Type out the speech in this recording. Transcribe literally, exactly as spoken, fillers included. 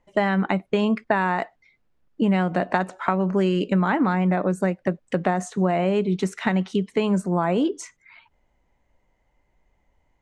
them. I think that, you know, that that's probably, in my mind, that was like the, the best way to just kind of keep things light.